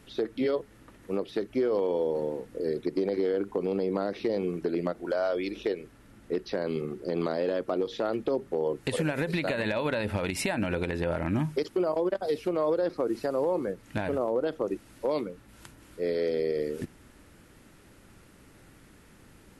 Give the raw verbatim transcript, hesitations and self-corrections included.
obsequio, un obsequio eh, que tiene que ver con una imagen de la Inmaculada Virgen hecha en, en madera de palo santo. Por, es por una réplica de la obra de Fabriciano lo que le llevaron, ¿no? Es una obra, es una obra de Fabriciano Gómez, claro. es una obra de Fabriciano Gómez. Eh,